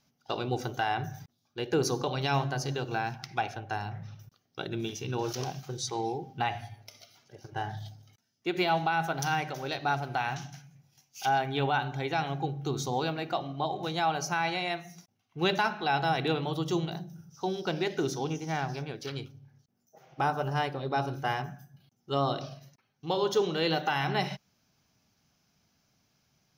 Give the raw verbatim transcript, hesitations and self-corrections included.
cộng với một phần tám. Lấy từ số cộng với nhau ta sẽ được là bảy phần tám. Vậy thì mình sẽ nối với lại phân số này bảy phần tám. Tiếp theo ba phần hai cộng với lại ba phần tám. À, nhiều bạn thấy rằng nó cùng tử số em lấy cộng mẫu với nhau là sai nhé em. Nguyên tắc là ta phải đưa về mẫu số chung nữa, không cần biết tử số như thế nào, em hiểu chưa nhỉ? ba phần hai cộng với ba phần tám. Rồi, mẫu số chung ở đây là tám này.